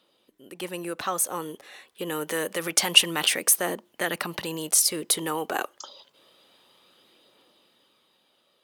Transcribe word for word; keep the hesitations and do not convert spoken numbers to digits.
giving you a pulse on, you know, the, the retention metrics that, that a company needs to, to know about?